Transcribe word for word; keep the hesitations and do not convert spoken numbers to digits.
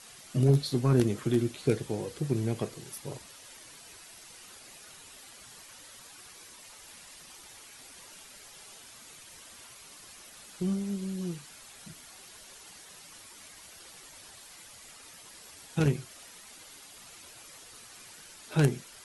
もう一度バレエに触れる機会とかは特になかったんですか？うーん。はい。はい。